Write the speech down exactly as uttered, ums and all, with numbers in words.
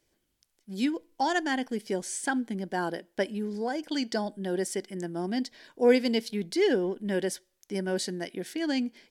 you automatically feel something about it, but you likely don't notice it in the moment, or even if you do notice the emotion that you're feeling,